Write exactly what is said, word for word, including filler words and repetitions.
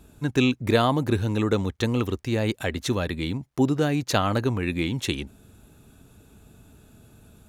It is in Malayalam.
ത്തിൽ ഗ്രാമഗൃഹങ്ങളുടെ മുറ്റങ്ങൾ വൃത്തിയായി അടിച്ചുവാരുകയും പുതുതായി ചാണകം മെഴുകുകയും ചെയ്യും.